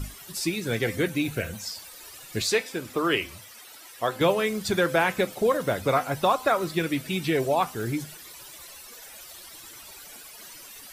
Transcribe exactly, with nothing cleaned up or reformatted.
season. They got a good defense. They're six and three. Are going to their backup quarterback, but I, I thought that was going to be P J Walker. He's